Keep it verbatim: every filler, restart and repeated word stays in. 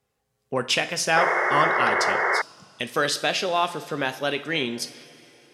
or check us out on iTunes. And for a special offer from Athletic Greens,